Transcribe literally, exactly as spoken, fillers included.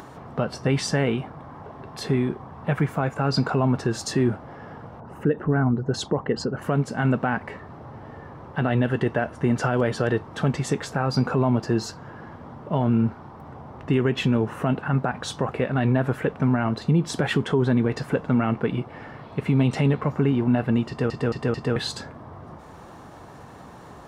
but they say to every five thousand kilometers to flip around the sprockets at the front and the back, and I never did that the entire way, so I did twenty-six thousand kilometers on the original front and back sprocket, and I never flipped them round. You need special tools anyway to flip them round, but you, if you maintain it properly, you'll never need to do it to do it to do it to do it.